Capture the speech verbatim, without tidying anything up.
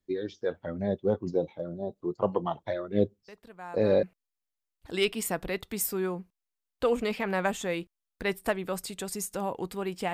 ويعيش زي الحيوانات وياكل زي الحيوانات ويتربى مع الحيوانات. Pretrváva. Lieky sa predpisujú. To už nechám na vašej predstavivosti, čo si z toho utvoríte.